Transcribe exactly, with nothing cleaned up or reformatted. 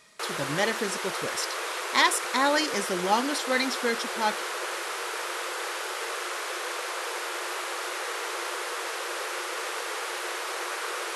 with a metaphysical twist. Ask Allie is the longest running spiritual podcast.